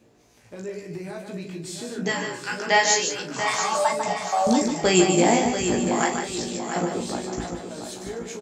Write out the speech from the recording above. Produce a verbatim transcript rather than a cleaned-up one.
Да, когда жизнь не появляется,